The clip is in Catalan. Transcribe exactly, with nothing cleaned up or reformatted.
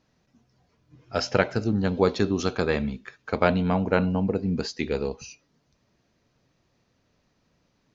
Es tracta d'un llenguatge d'ús acadèmic, que va animar un gran nombre d'investigadors.